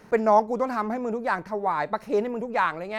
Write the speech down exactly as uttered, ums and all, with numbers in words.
เป็นน้องกูต้องทำให้มึงทุกอย่างถวายประเคนให้มึงทุกอย่างเลยไง